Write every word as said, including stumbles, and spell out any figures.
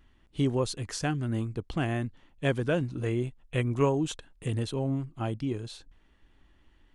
He was examining the plan, evidently engrossed in his own ideas.